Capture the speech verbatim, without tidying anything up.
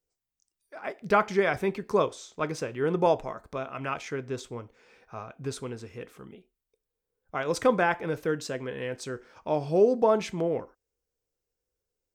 I, Doctor J, I think you're close. Like I said, you're in the ballpark, but I'm not sure this one, uh, this one is a hit for me. All right, let's come back in the third segment and answer a whole bunch more.